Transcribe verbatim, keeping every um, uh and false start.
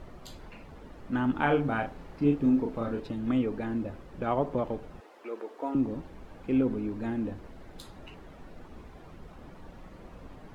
Nam Albert tye tung kupoto ceng me Uganda dok opoko lobo Congo ki lobo Uganda.